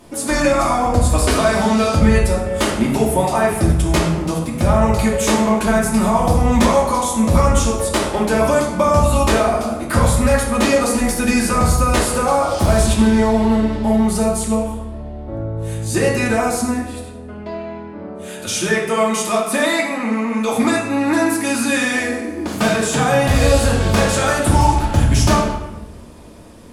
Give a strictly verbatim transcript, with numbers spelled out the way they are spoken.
Jetzt will er aus, fast dreihundert Meter, Niveau vom Eiffelturm. Doch die Planung kippt schon beim kleinsten Haufen. Baukosten, Brandschutz und der Rückbau sogar. Die Kosten explodieren, das nächste Desaster ist da. dreißig Millionen Umsatzloch, seht ihr das nicht? Das schlägt euren Strategen doch mitten ins Gesicht. Welch ein Irrsinn, welch ein Trug.